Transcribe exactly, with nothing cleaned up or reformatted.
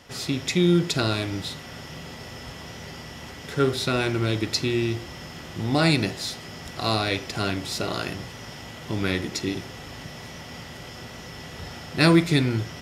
C two times cosine omega t minus I times sine omega t. Now we can